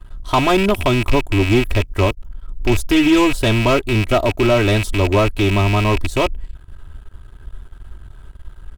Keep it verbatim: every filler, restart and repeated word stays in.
সামান্য সংখ্যক ৰোগীৰ ক্ষেত্ৰত পোষ্টেৰিয়ৰ চেম্বাৰ ইন্ট্ৰাঅকুলাৰ লেন্স লগোৱাৰ কেইমাহমানৰ পিছত